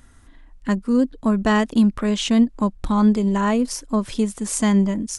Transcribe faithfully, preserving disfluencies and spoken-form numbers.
a good or bad impression upon the lives of his descendants.